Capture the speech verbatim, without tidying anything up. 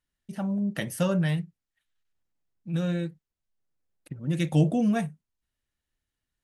đi thăm Cảnh Sơn này, nơi kiểu như cái cố cung ấy.